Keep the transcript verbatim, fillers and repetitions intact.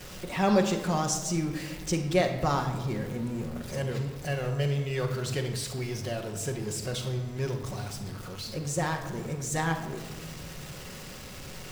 How much it costs you to get by here in New York. And are, and are many New Yorkers getting squeezed out of the city, especially middle-class New Yorkers? Exactly, exactly.